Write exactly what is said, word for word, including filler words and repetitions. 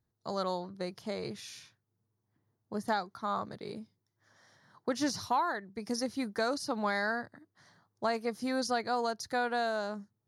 a little vacation without comedy. Which is hard, because if you go somewhere, like if he was like, oh, let's go to